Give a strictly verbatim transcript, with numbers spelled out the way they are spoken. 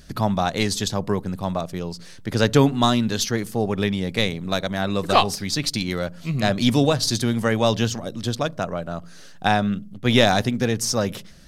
the combat is just how broken the combat feels, because I don't mind a straightforward linear game. Like, I mean, I love that whole three sixty era. Mm-hmm. Um, Evil West is doing very well just right, just like that right now. Um, but yeah, I think that it's like